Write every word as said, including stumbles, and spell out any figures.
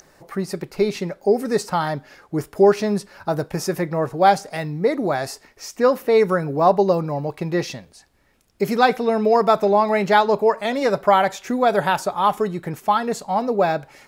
Precipitation over this time, with portions of the Pacific Northwest and Midwest still favoring well below normal conditions. If you'd like to learn more about the long-range outlook or any of the products TrueWeather has to offer, you can find us on the web